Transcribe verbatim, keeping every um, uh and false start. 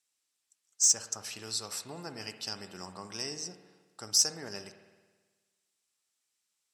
Certains philosophes non américains mais de langue anglaise, comme Samuel L.